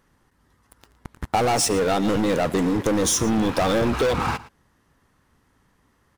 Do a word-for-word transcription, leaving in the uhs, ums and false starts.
Alla sera non era avvenuto nessun mutamento